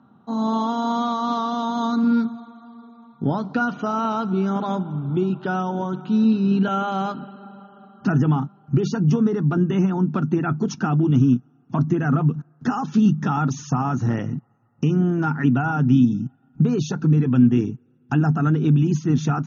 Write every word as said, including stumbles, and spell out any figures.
وكفى بربك वकीला। तर्जमा, बेशक जो मेरे बंदे हैं उन पर तेरा कुछ काबू नहीं और तेरा रब काफी कारसाज है। इन्ना इबादी, बेशक मेरे बंदे। अल्लाह ताला ने इब्लीस से इरशाद